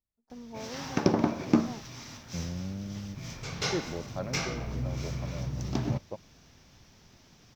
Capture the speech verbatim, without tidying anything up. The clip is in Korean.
어떤 거를 하고 있거든요. 음. 혹시 뭐 다른 게임이라고 하면 어떤